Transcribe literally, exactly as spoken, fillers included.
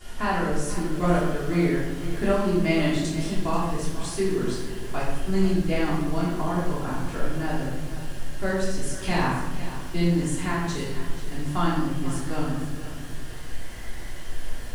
Hatteras, who brought up the rear, could only manage to keep off his pursuers by flinging down one article after another. First his calf, then his hatchet, and finally his gun.